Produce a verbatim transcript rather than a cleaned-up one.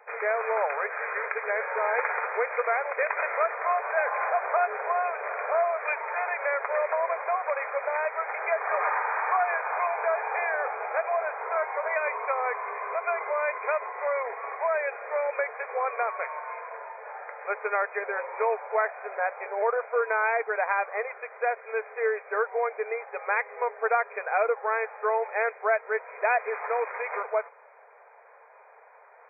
Down low, Richard using that side. Swings the bat, hits the punch off there. The punch loose. Oh, it was sitting there for a moment. Nobody from Niagara can get to it. Ryan Strome does here. And what a start for the Ice Dogs. The big line comes through. Ryan Strome makes it one nothing. Listen, R J, there's no question that in order for Niagara to have any success in this series, they're going to need the maximum production out of Ryan Strome and Brett Ritchie. That is no secret whatsoever.